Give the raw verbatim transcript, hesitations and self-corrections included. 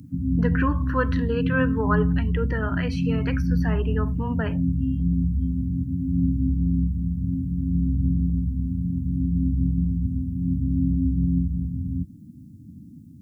The group would later evolve into the Asiatic Society of Mumbai.